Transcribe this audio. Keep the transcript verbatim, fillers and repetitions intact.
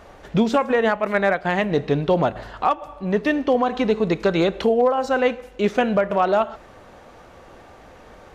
दूसरा प्लेयर यहां पर मैंने रखा है नितिन तोमर। अब नितिन तोमर की देखो दिक्कत ये थोड़ा सा लाइक इफ एंड बट वाला